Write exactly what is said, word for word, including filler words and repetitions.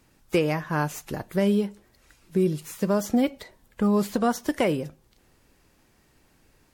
Der hast lat weie. Willst du was nicht, da hast du was zu gehen.